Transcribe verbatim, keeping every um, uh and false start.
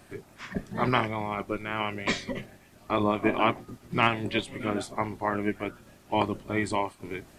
I'm not gonna lie, but now I mean, I love it. I, not even just because I'm a part of it, but all the plays off of it.